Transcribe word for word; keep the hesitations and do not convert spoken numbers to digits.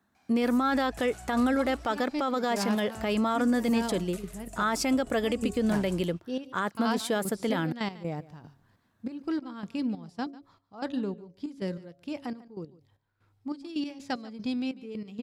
നിർമ്മാതാക്കൾ തങ്ങളുടെ പകർപ്പവകാശങ്ങൾ കൈമാറുന്നതിനെ ചൊല്ലി ആശങ്ക പ്രകടിപ്പിക്കുന്നുണ്ടെങ്കിലും ആത്മവിശ്വാസത്തിലാണ്. बिल्कुल वहाँ के मौसम और लोगों की ज़रूरत के अनुकूल. मुझे यह समझने में देर नहीं